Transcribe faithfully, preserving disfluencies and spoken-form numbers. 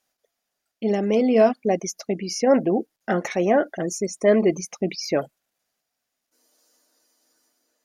Il améliore la distribution du en créant un système de distribution.